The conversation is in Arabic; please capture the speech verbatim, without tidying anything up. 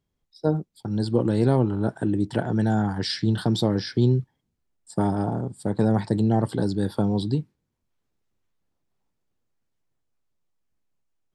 خمسة، فالنسبة قليلة ولا لأ؟ اللي بيترقى منها عشرين، خمسة وعشرين. ف... فكده محتاجين نعرف الأسباب، فاهم قصدي؟